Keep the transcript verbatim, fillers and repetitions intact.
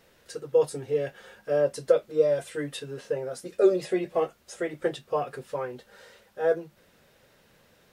to the bottom here uh, to duct the air through to the thing. That's the only three D part, three D printed part I could find. Um,